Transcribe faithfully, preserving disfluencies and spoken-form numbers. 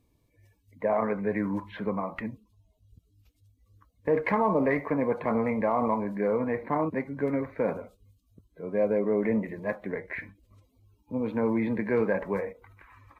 down at the very roots of the mountain. They had come on the lake when they were tunnelling down long ago, and they found they could go no further. So there their road ended in that direction. There was no reason to go that way.